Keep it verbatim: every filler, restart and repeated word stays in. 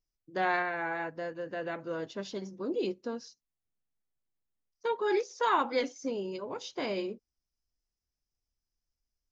da, da, da, da, da Blanche. Eu achei eles bonitos. São cores sóbrias, assim. Eu gostei.